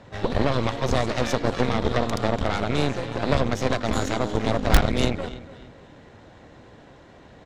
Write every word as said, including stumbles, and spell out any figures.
اللهم احفظها بحفظك واكرمها بكرمك يا رب العالمين. اللهم سيدك مع سيارتكم يا رب العالمين.